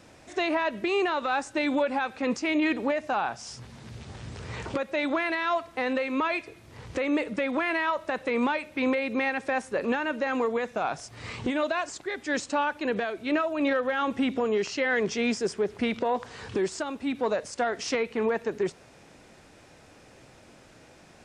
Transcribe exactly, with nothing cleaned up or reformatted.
If they had been of us, they would have continued with us. But they went out, and they might they they went out that they might be made manifest that none of them were with us. You know, that scripture is talking about, you know, when you're around people and you're sharing Jesus with people, there's some people that start shaking with it. There's